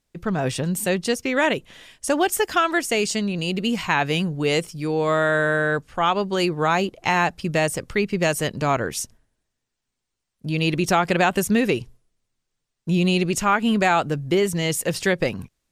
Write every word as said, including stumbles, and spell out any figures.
promotion. So just be ready. So what's the conversation you need to be having with your probably right at pubescent, prepubescent daughters? You need to be talking about this movie. You need to be talking about the business of stripping.